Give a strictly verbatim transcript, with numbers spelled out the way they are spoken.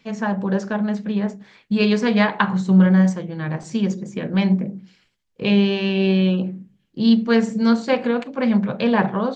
de puras carnes frías, y ellos allá acostumbran a desayunar así especialmente. Eh, y pues no sé, creo que por ejemplo el arroz